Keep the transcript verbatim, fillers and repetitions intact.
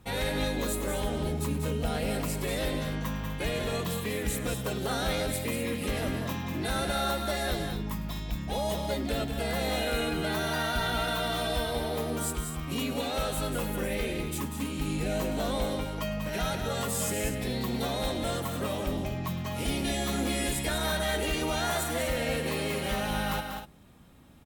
Daniel was thrown into the lion's den. They looked fierce, but the lions feared him. None of them opened up their mouths. He wasn't afraid to be alone. God was sitting on the throne. He knew his God and he was headed out.